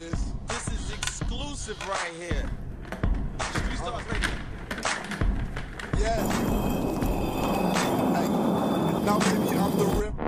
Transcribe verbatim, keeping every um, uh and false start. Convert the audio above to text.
This, this is exclusive right here. Street Stars Radio. Yes. Hey, now maybe I'm the rip.